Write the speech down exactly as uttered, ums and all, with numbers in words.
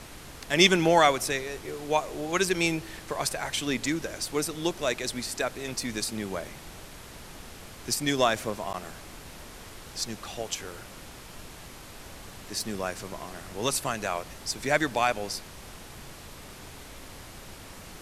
And even more, I would say, what, what does it mean for us to actually do this? What does it look like as we step into this new way? This new life of honor, this new culture, this new life of honor. Well, let's find out. So if you have your Bibles,